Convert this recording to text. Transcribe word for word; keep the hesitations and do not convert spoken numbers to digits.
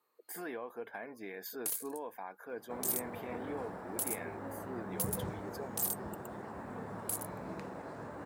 自由和团结是斯洛伐克中间偏右古典自由主义政党。